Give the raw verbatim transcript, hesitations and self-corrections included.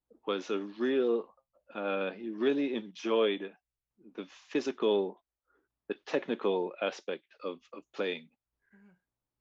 was a real, uh, he really enjoyed the physical, the technical aspect of, of playing. Mm-hmm.